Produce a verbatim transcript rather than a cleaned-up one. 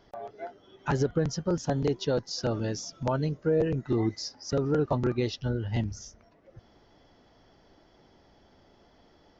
As a principal Sunday church service, morning prayer includes several congregational hymns.